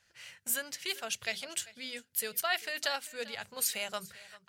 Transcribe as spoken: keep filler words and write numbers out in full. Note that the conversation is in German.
sind vielversprechend, wie C O zwei Filter für die Atmosphäre.